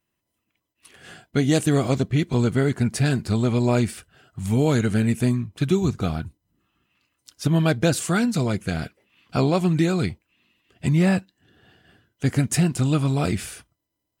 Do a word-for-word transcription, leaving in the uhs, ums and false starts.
But yet there are other people that are very content to live a life void of anything to do with God. Some of my best friends are like that. I love them dearly. And yet they're content to live a life